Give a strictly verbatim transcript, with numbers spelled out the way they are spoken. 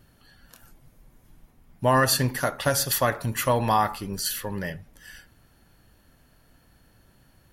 Morrison cut classified control markings from them.